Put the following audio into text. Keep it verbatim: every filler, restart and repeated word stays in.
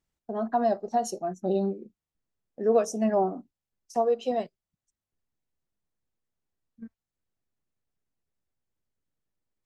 可能他们也不太喜欢说英语。如果是那种稍微偏远，